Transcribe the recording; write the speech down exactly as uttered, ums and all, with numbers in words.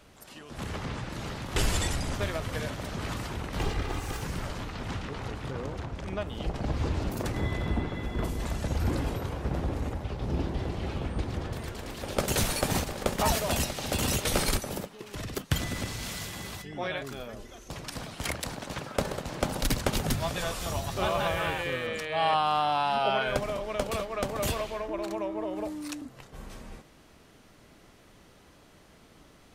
ふたり割ってる。何？こいる。待ってるやつだろ。あー。ほらほらほらほらほらほらほらほらほらほらほらほら。